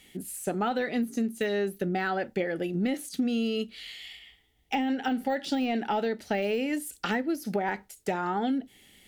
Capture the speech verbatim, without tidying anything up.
Some other instances, the mallet barely missed me. And unfortunately, in other plays, I was whacked down.